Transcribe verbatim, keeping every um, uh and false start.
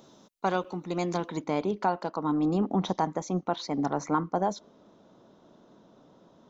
Per al compliment del criteri cal que com a mínim un setanta-cinc per cent de les làmpades